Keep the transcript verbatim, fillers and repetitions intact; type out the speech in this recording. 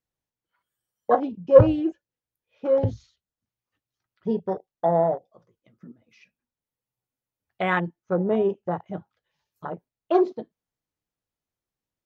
Well, he gave his people all of the information. And for me, that helped. Like instant